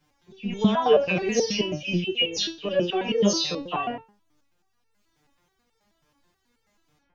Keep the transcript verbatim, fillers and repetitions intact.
Igual a cabeça científica e exploratória del seu pare.